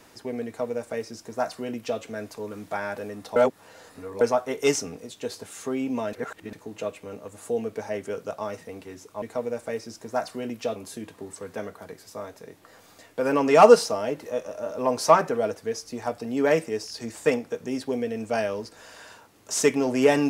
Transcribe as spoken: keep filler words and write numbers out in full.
women who cover their faces because that's really judgmental and bad and intolerant. Whereas like, it isn't. It's just a free-minded critical judgment of a form of behaviour that I think is who cover their faces because that's really unsuitable for a democratic society. But then on the other side, uh, alongside the relativists, you have the new atheists who think that these women in veils signal the end